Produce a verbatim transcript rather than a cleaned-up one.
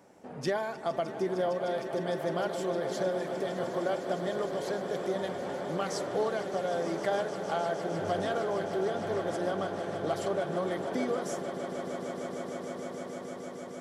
Ya a partir de ahora, de este mes de marzo, o sea, de este año escolar, también los docentes tienen más horas para dedicar a acompañar a los estudiantes, lo que se llama las horas no lectivas.